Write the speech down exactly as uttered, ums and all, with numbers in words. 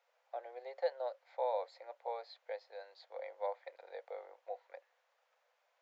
On a related note, four of Singapore's presidents were involved in the Labour movement.